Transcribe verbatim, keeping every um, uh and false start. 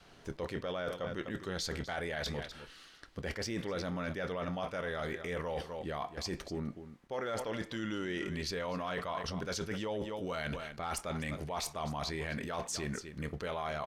Toki pelaajat, jotka ykkösessäkin pärjäisi, mutta Mutta ehkä siinä tulee semmoinen tietynlainen materiaaliero, ja, ja sitten kun porilaiset oli tylyi, niin se on aika, sun pitäisi jotenkin joukkueen päästä niin kuin vastaamaan siihen jatsin niin kuin pelaaja